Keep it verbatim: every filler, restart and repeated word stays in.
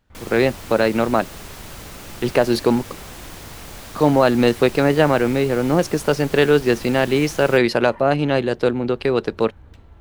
Re bien, por ahí normal. El caso es como, como al mes fue que me llamaron, me dijeron, no, es que estás entre los diez finalistas, revisa la página, y a todo el mundo que vote por.